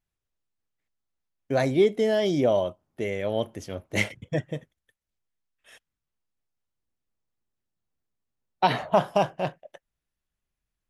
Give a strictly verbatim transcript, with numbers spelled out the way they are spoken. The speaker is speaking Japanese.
うわ、入れてないよって思ってしまって。あははは